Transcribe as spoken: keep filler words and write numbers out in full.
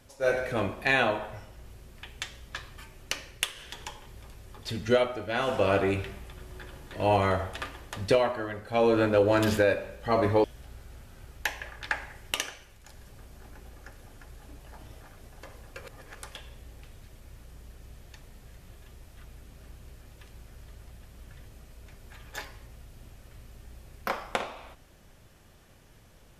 that come out to drop the valve body are darker in color than the ones that probably hold.